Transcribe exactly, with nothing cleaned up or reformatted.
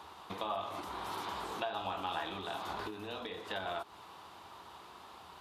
ก็ได้รางวัลมาหลายรุ่นแล้วคือเนื้อเบสจะ